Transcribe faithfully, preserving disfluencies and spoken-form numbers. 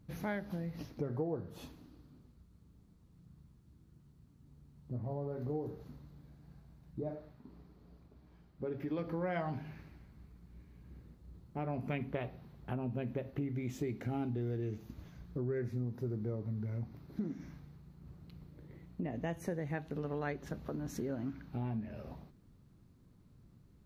Fireplace. They're gourds. The hollow that gourd. Yep. But if you look around, I don't think that I don't think that P V C conduit is original to the building, though. Hmm. No, that's so they have the little lights up on the ceiling. I know.